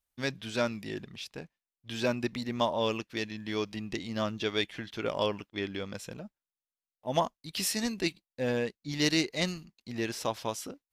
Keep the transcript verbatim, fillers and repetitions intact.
ve düzen diyelim işte. Düzende bilime ağırlık veriliyor, dinde inanca ve kültüre ağırlık veriliyor mesela. Ama ikisinin de e, ileri en ileri safhası